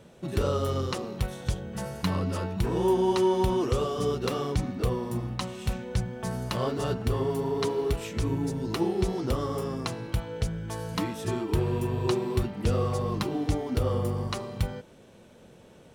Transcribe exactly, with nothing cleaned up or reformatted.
А над городом ночь, а над ночью луна, и сегодня